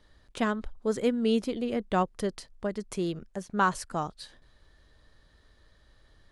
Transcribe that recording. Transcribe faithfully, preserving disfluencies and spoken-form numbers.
Champ was immediately adopted by the team as mascot.